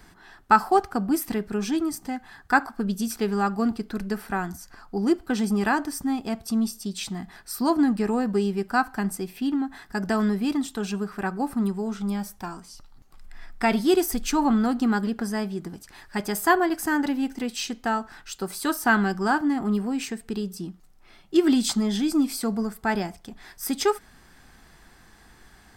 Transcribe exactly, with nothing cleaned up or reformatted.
Походка быстрая и пружинистая, как у победителя велогонки Тур-де-Франс. Улыбка жизнерадостная и оптимистичная, словно у героя-боевика в конце фильма, когда он уверен, что живых врагов у него уже не осталось. Карьере Сычева многие могли позавидовать, хотя сам Александр Викторович считал, что все самое главное у него еще впереди. И в личной жизни все было в порядке. Сычев